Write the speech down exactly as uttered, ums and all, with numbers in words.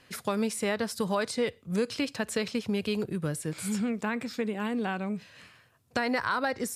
Ich freue mich sehr, dass du heute wirklich tatsächlich mir gegenüber sitzt. Danke für die Einladung. Deine Arbeit ist